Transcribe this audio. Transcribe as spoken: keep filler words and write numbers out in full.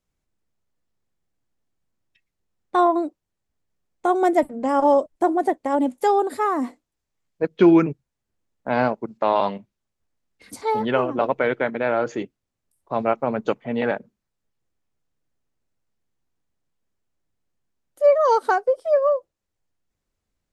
ต้องต้องมาจากดาวต้องมาจากดาวเนปจูนค่ะเนปจูนอ้าวคุณตองใช่อย่างนี้เราค่ะเราก็ไปด้วยกันไม่ได้แล้วสิความรักเรามันจบแค่นี้แหละจริงเหรอคะพี่คิว